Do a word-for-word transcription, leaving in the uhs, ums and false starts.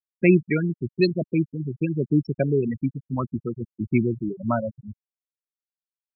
Patreon, suscríbanse a Patreon, suscríbanse a Twitch, cambio de beneficios como episodios exclusivos, videollamadas.